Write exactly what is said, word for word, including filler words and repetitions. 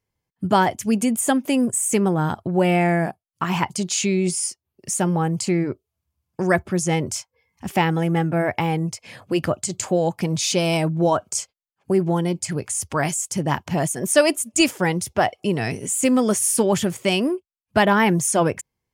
But we did something similar where I had to choose someone to represent a family member, and we got to talk and share what we wanted to express to that person. So it's different, but, you know, similar sort of thing. But I am so excited